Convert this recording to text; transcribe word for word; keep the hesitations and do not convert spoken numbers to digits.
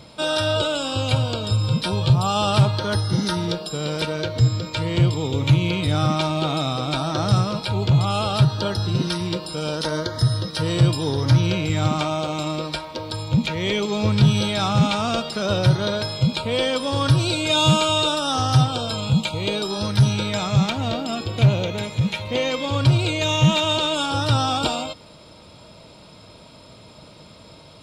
उभा कटी कर ठेवोनिया, उभा कटी कर ठेवोनिया, ठेवोनिया कर ठेवोनिया, ठेवोनिया कर ठेवोनिया।